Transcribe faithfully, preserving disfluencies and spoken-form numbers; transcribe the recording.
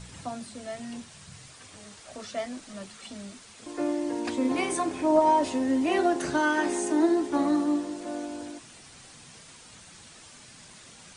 fin de semaine prochaine, on a tout fini. Je les emploie, je les retrace en vain.